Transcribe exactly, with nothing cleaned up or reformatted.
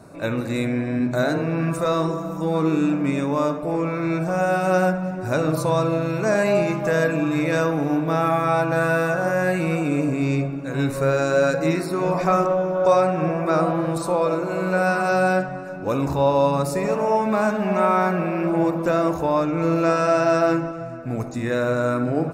ألغم أنف الظلم وقلها هل صليت اليوم عليه الفائز حقا من صلى والخاسر من عنه تخلى. موت يا